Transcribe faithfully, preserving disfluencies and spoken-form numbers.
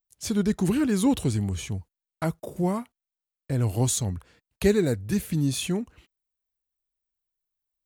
c'est de découvrir les autres émotions. À quoi elles ressemblent? Quelle est la définition